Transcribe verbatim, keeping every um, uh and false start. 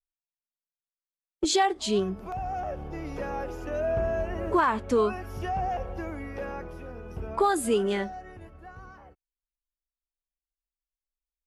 Jardim. Quarto. Cozinha.